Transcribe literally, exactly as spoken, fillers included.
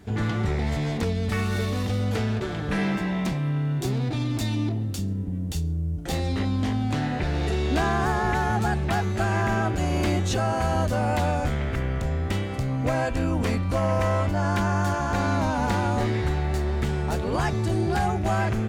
Now that we found each other, where do we go now? I'd like to know what